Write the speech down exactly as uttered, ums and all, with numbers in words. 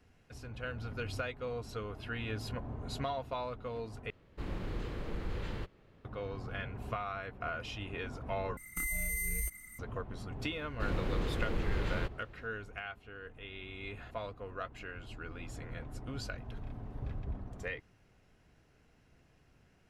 in terms of their cycle. So three is sm small follicles, eight follicles, and five, uh, she is all the corpus luteum, or the little structure that occurs after a follicle ruptures, releasing its oocyte. Egg.